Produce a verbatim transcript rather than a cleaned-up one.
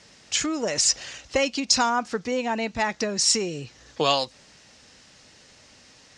Trulis. Thank you, Tom, for being on Impact O C. Well,